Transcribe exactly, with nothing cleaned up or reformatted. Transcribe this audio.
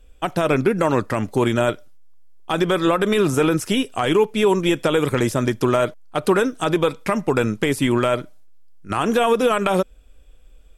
மாட்டார் என்று Donald Trump கூறினார். அதிபர் விளாடிமிர் ஜெலன்ஸ்கி ஐரோப்பிய ஒன்றிய தலைவர்களை சந்தித்துள்ளார். அத்துடன் அதிபர் டிரம்புடன் பேசியுள்ளார். நான்காவது ஆண்டாக